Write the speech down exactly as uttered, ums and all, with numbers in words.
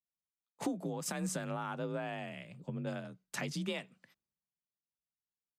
护国三神啦，对不对？我们的台积电，